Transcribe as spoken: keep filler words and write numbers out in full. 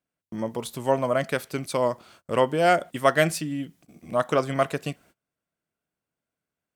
mam po prostu wolną rękę w tym, co robię i w agencji, no akurat w marketing